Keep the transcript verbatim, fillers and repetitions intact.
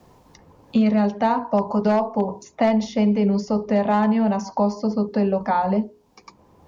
In realtà, poco dopo, Stan scende in un sotterraneo nascosto sotto il locale.